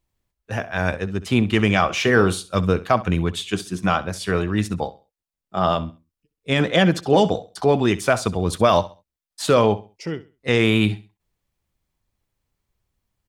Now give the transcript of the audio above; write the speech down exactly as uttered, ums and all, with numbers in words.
uh, the team giving out shares of the company, which just is not necessarily reasonable. Um, and and it's global. It's globally accessible as well. So True. a